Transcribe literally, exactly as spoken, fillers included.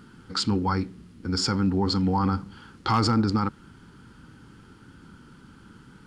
Snow White and the Seven Dwarfs and Moana. Tarzan does not